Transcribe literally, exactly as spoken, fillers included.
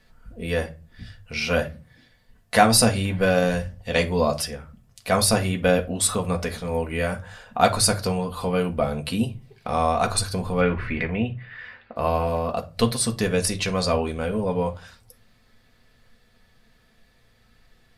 je, že kam sa hýbe regulácia, kam sa hýbe úschovná technológia, ako sa k tomu chovajú banky, a ako sa k tomu chovajú firmy. A toto sú tie veci, čo ma zaujímajú, lebo